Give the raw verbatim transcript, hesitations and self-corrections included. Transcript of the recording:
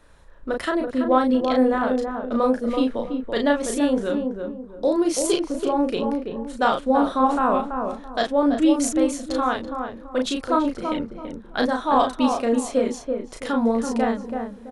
mechanically winding in and out among the people, but never seeing them, almost sick with longing for that one half hour, that one brief space of time, when she clung to him, and her heart beat against his, to come once again.